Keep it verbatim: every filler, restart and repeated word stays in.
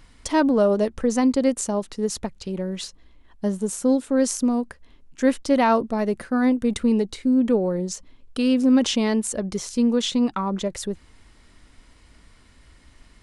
tableau that presented itself to the spectators as the sulphurous smoke, drifted out by the current between the two doors, gave them a chance of distinguishing objects with